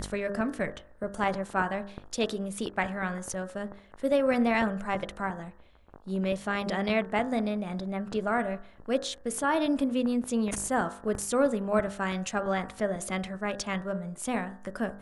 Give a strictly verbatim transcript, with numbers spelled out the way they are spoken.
for your comfort," replied her father, taking a seat by her on the sofa, for they were in their own private parlor. "You may find unaired bed linen and an empty larder, which, beside inconveniencing yourself, would sorely mortify and trouble Aunt Phyllis and her right-hand woman, Sarah, the cook.